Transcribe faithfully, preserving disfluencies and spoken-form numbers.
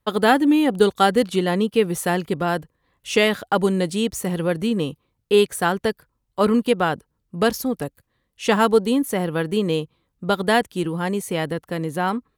Baghdad में अब्दुल क़ादिर जिलानी के विसाल के बाद शेख़ अबू नजीब सहरवर्दी ने एक साल तक और उनके बाद बरसों तक शहाबुद्दीन सहरवर्दी ने बग़दाद की रूहानी सियादत का निज़ाम